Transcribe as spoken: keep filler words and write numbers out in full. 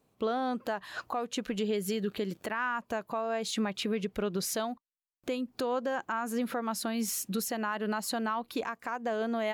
planta, qual o tipo de resíduo que ele trata, qual é a estimativa de produção. Tem todas as informações do cenário nacional que a cada ano é